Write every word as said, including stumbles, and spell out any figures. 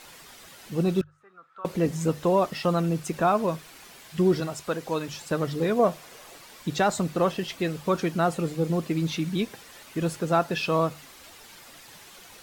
Вони дуже сильно топлять за те, що нам не цікаво, дуже нас переконують, що це важливо, і часом трошечки хочуть нас розвернути в інший бік і розказати, що